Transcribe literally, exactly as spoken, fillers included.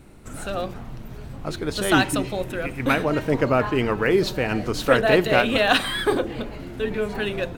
So I was going to say, Sox will pull through. You might want to think about being a Rays fan to start. They've got yeah, they're doing pretty good.